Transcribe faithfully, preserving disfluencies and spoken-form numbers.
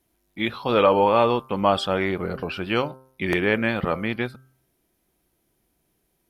Hijo del abogado Tomás Aguirre Rosselló y de Irene Ramírez García.